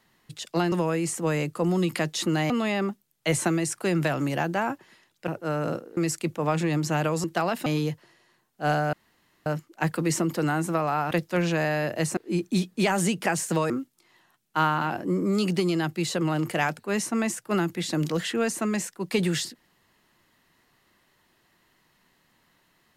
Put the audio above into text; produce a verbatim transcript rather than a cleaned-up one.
len svoj, svoje komunikačné. es em eskujem veľmi rada. es em esky považujem za rozum telefón. Ako by som to nazvala, pretože jazyka svoj. A nikdy nenapíšem len krátku es em esku, napíšem dlhšiu es em esku, keď už